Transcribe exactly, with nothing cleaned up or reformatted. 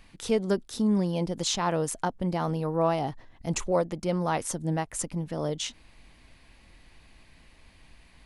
Kid looked keenly into the shadows up and down the arroyo and toward the dim lights of the Mexican village.